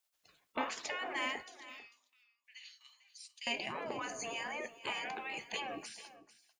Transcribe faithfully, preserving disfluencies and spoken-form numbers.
After that, the whole stadium was yelling angry things.